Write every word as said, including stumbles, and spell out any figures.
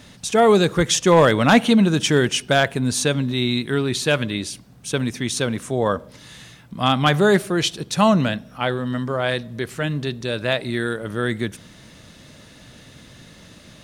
Start with a quick story. When I came into the church back in the seventy, early seventies, seventy-three, seventy-four, uh, my very first atonement, I remember I had befriended uh, that year a very good